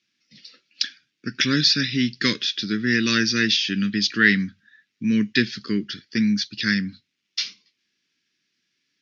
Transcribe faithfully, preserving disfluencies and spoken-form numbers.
The closer he got to the realization of his dream, the more difficult things became.